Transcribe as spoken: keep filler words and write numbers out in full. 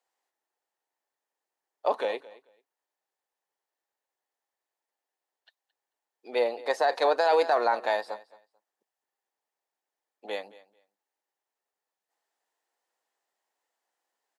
Ok. Bien, que, sea, que bote la agüita blanca esa. Bien.